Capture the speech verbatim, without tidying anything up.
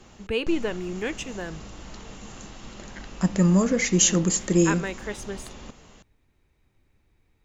baby them, you nurture them. А ты можешь еще быстрее? At my Christmas